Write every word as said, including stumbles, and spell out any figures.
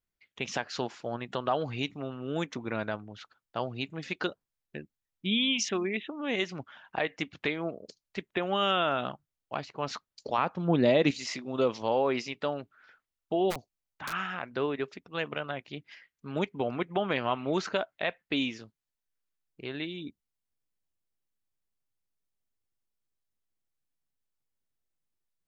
tem saxofone, então dá um ritmo muito grande a música. Dá um ritmo e fica. Isso, isso mesmo. Aí, tipo, tem um. Tipo, tem uma. Eu acho que umas quatro mulheres de segunda voz. Então, pô, tá doido. Eu fico lembrando aqui. Muito bom, muito bom mesmo. A música é peso. Ele.